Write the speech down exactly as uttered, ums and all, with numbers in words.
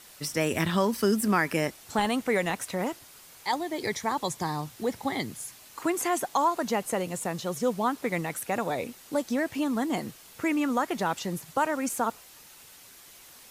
Thursday at Whole Foods Market. Planning for your next trip? Elevate your travel style with Quince. Quince has all the jet-setting essentials you'll want for your next getaway, like European linen, premium luggage options, buttery soft